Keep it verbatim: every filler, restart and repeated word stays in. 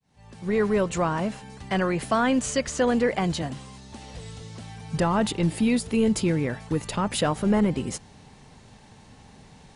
rear-wheel drive, and a refined six-cylinder engine. Dodge infused the interior with top-shelf amenities,